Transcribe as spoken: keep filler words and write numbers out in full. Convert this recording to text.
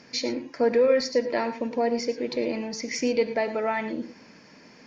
Kauduro stepped down from party secretary and was succeeded by Barani.